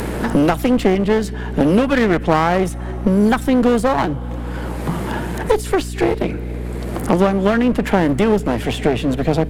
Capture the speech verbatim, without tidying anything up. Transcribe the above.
Nothing changes, nobody replies, nothing goes on. It's frustrating. Although I'm learning to try and deal with my frustrations because I